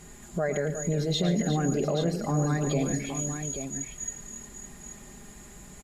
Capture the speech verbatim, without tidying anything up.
writer, musician, and one of the oldest online gamers.